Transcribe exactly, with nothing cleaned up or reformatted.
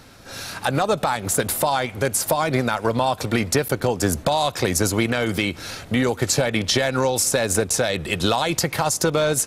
Another bank that fight, that's finding that remarkably difficult is Barclays. As we know, the New York Attorney General says that uh, it lied to customers.